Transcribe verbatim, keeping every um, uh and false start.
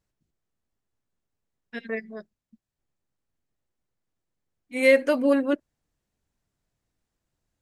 अरे वाह, ये तो भूल भुल